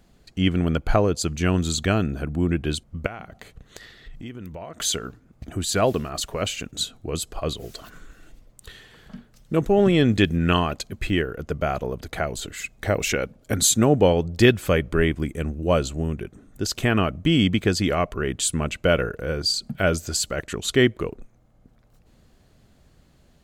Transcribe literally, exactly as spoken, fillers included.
even when the pellets of Jones's gun had wounded his back. Even Boxer, who seldom asked questions, was puzzled. Napoleon did not appear at the Battle of the Cowshed, and Snowball did fight bravely and was wounded. This cannot be because he operates much better as, as the spectral scapegoat.